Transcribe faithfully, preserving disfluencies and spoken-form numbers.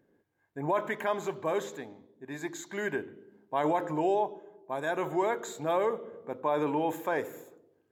Then what becomes of boasting? It is excluded. By what law? By that of works? No, but by the law of faith.